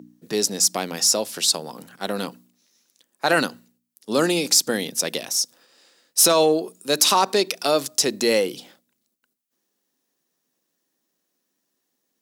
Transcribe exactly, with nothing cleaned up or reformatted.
business by myself for so long. I don't know. I don't know. Learning experience, I guess. So the topic of today,